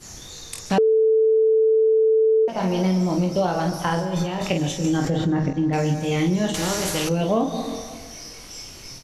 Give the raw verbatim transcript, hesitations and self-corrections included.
También en un momento avanzado ya, que no soy una persona que tenga veinte años, ¿no? Desde luego.